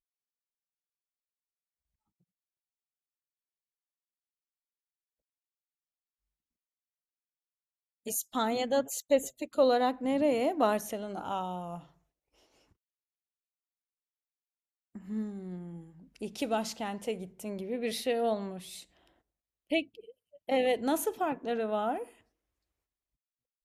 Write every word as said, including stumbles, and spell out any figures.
İspanya'da spesifik olarak nereye? Barcelona. Aa. Hmm. İki başkente gittin gibi bir şey olmuş. Peki, evet, nasıl farkları var?